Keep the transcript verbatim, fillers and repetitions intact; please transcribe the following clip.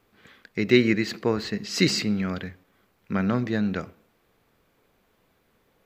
Ed egli rispose: Sì, Signore, ma non vi andò.